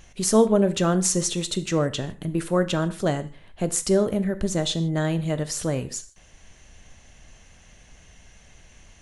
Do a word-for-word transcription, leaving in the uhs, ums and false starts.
He sold one of John's sisters to Georgia, and before John fled, had still in her possession nine head of slaves.